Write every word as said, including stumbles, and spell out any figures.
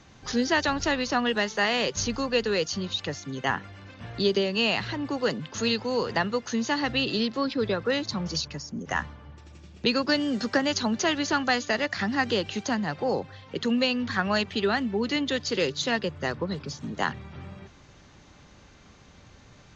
군사정찰위성을 발사해 지구 궤도에 진입시켰습니다. 이에 대응해 한국은 구일구 남북 군사합의 일부 효력을 정지시켰습니다. 미국은 북한의 정찰위성 발사를 강하게 규탄하고 동맹 방어에 필요한 모든 조치를 취하겠다고 밝혔습니다.